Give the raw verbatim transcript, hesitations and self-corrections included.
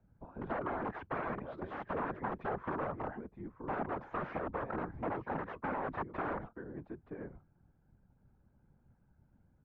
Well, it's a nice place that you can bring with you forever, with you forever, with fresh and better. You can experience it, you can experience it too.